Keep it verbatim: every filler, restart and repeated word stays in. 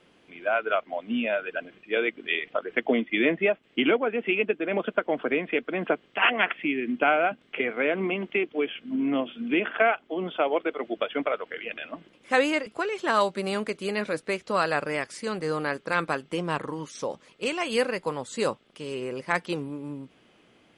de la armonía, de la necesidad de, de establecer coincidencias, y luego al día siguiente tenemos esta conferencia de prensa tan accidentada que realmente pues nos deja un sabor de preocupación para lo que viene, ¿no? Javier, ¿cuál es la opinión que tienes respecto a la reacción de Donald Trump al tema ruso? Él ayer reconoció que el hacking